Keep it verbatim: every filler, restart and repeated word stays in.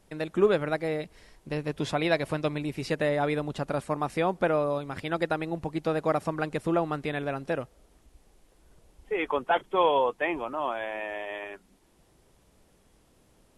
del club. Es verdad que desde tu salida, que fue en dos mil diecisiete, ha habido mucha transformación, pero imagino que también un poquito de corazón blanquiazul aún mantiene el delantero. Sí, contacto tengo, ¿no? Eh,